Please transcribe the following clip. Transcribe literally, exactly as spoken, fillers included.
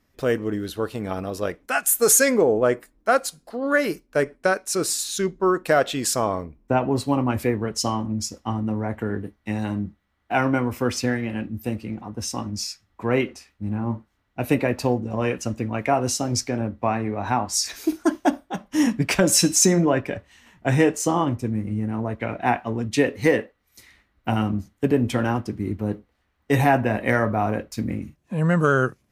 played what he was working on, I was like, that's the single. Like, that's great. Like, that's a super catchy song. That was one of my favorite songs on the record. And I remember first hearing it and thinking, oh, this song's great. You know, I think I told Elliot something like, oh, this song's going to buy you a house because it seemed like a, a hit song to me, you know, like a, a legit hit. Um, it didn't turn out to be, but it had that air about it to me. I remember